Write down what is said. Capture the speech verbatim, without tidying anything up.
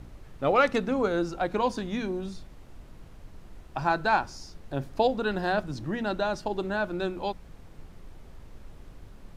Now what I could do is, I could also use a hadas and fold it in half, this green hadas, fold it in half, and then all